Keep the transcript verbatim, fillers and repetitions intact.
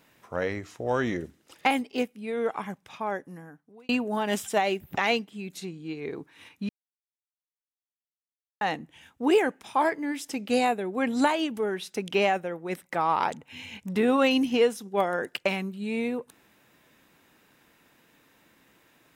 pray for you. And if you're our partner, we want to say thank you to you. you We are partners together. We're laborers together with God, doing His work, and you